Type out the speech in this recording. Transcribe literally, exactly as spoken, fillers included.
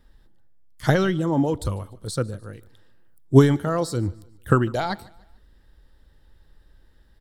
Kyler Yamamoto, I hope I said that right. William Karlsson, Kirby Dach,